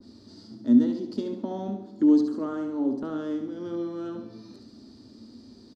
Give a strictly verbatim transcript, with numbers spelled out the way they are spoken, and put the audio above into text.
And then he came home, he was crying all the time.